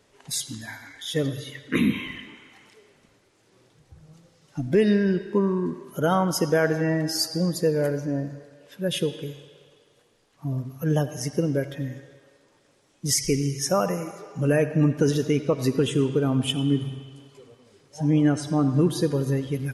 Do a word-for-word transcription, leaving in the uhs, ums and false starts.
بسم الله الرحمن الرحيم. बिल्कुल आराम से बैठ जाएं, सुकून से बैठ जाएं, फ्रेश होके और अल्लाह के जिक्र में बैठे हैं, जिसके लिए सारे मलाइक मुंतज़िर थे, कब जिक्र शुरू करें हम शामिल हों. ज़मीन आसमान नूर से भर जाएगी.